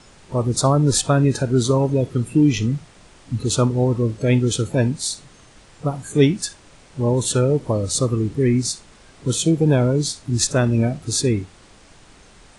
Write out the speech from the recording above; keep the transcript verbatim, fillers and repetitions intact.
By the time the Spaniards had resolved their confusion into some order of dangerous offence, that fleet, well served by a southerly breeze, was through the Narrows and standing out to sea.